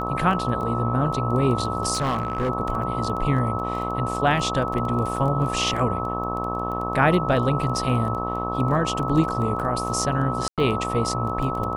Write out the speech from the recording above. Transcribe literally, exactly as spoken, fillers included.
Incontinently, the mounting waves of the song broke upon his appearing and flashed up into a foam of shouting. Guided by Lincoln's hand, he marched obliquely across the center of the stage facing the people.